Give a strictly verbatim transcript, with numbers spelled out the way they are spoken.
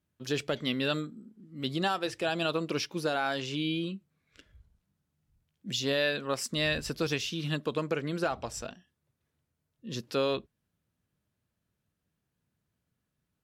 Dobře, špatně. Mě tam jediná věc, která mě na tom trošku zaráží, že vlastně se to řeší hned po tom prvním zápase. Že to